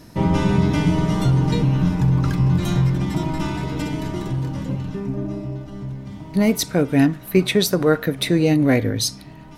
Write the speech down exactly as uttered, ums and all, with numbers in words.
Tonight's program features the work of two young writers,